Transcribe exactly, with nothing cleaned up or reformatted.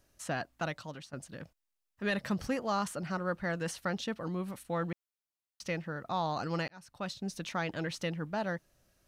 set that I called her sensitive. I'm at a complete loss on how to repair this friendship or move it forward because I don't understand her at all. And when I ask questions to try and understand her better,